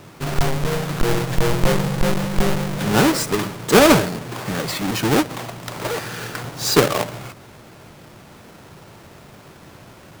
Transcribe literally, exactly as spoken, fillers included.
Nicely done, as usual. So,